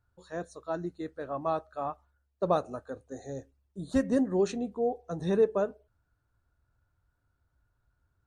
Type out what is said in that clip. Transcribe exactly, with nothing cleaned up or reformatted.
खैर सगाली के पैगामात का तबादला करते हैं। ये दिन रोशनी को अंधेरे पर